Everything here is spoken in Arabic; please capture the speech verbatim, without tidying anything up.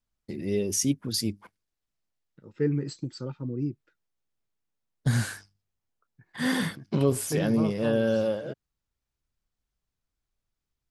إيه، سيكو سيكو. فيلم اسمه بصراحة مريب. بص فيلم غلط يعني خالص. آه